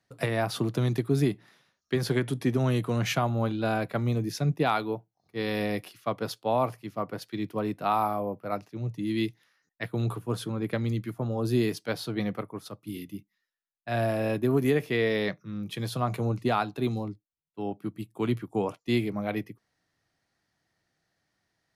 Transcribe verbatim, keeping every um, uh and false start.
È assolutamente così. Penso che tutti noi conosciamo il Cammino di Santiago, che chi fa per sport, chi fa per spiritualità o per altri motivi, è comunque forse uno dei cammini più famosi e spesso viene percorso a piedi. Ehm, devo dire che, mhmm, ce ne sono anche molti altri molto più piccoli, più corti, che magari ti